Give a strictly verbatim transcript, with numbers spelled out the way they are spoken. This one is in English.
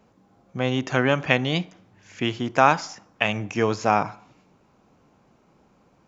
Mediterranean Penne Fajitas and Gyoza